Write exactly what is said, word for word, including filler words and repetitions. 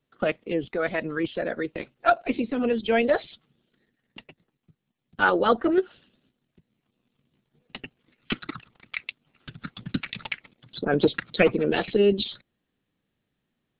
click is go ahead and reset everything. Oh, I see someone has joined us. Uh, welcome. So I'm just typing a message.